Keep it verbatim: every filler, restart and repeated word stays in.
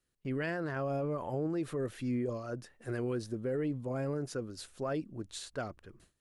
He ran, however, only for a few yards, and it was the very violence of his flight which stopped him.